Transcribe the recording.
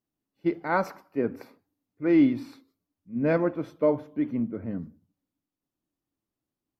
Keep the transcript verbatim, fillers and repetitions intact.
He asked it, please, never to stop speaking to him.